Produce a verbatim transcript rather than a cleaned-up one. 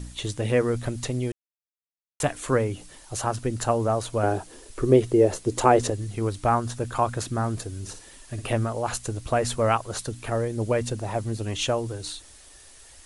as the hero continued set free, as has been told elsewhere. Prometheus, the Titan, who was bound to the Caucasus Mountains, and came at last to the place where Atlas stood carrying the weight of the heavens on his shoulders.